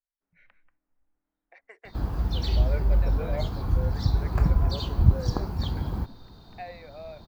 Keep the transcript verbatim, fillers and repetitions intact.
بس عرفنا كلنا واحنا صغيرين نركب العربيات ازاي يعني. ايوه اه.